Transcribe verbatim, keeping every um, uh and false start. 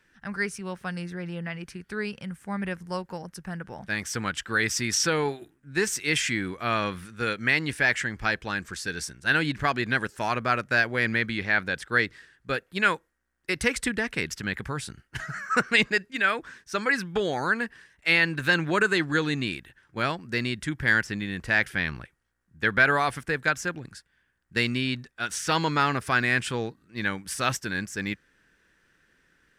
I'm Gracie Wolf on News Radio ninety-two point three, informative, local, dependable. Thanks so much, Gracie. So this issue of the manufacturing pipeline for citizens, I know you'd probably never thought about it that way, and maybe you have, that's great. But, you know, it takes two decades to make a person. I mean, it, you know, somebody's born, and then what do they really need? Well, they need two parents. They need an intact family. They're better off if they've got siblings. They need uh, some amount of financial, you know, sustenance. They need